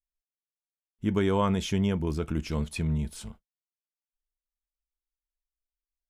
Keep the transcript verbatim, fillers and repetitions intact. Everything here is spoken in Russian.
ибо Иоанн еще не был заключен в темницу.